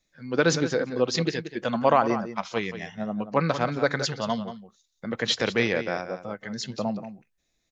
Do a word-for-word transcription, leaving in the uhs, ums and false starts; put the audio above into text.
المدرس بت... المدرسين بت... بيتنمروا علينا حرفيا، يعني احنا لما كبرنا فهمنا ده كان اسمه تنمر، ده ما كانش تربيه، ده, ده, ده كان اسمه تنمر.